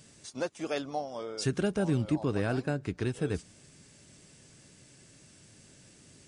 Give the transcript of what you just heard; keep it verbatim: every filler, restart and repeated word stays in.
Se trata de un tipo de alga que crece de